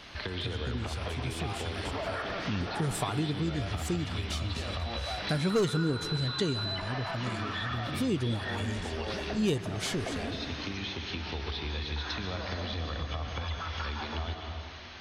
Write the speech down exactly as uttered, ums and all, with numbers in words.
这是根据小区的设施来说，嗯，就是法律的规定是非常清晰的。但是为什么又出现这样的矛盾和那样的矛盾？最重要的原因是业主是谁？